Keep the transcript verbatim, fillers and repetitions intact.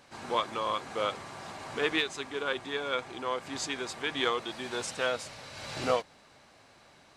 whatnot, but maybe it's a good idea, you know, if you see this video, to do this test, you know,